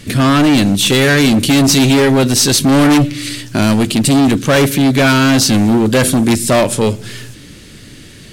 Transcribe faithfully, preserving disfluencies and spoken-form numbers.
Connie and Sherry and Kenzie here with us this morning. Uh, we continue to pray for you guys, and we will definitely be thoughtful